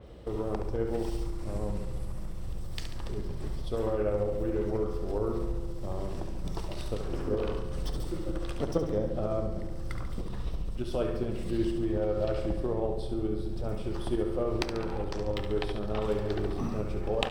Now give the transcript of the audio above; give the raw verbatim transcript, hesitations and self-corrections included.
around the table. Um, if, if it's all right, I won't read it word for word. Um, I'll step it through. That's okay. Um, just like to introduce, we have Ashley Froholtz, who is the Township C F O here, as well as Ray Sarnelli, who is the Township Auditor.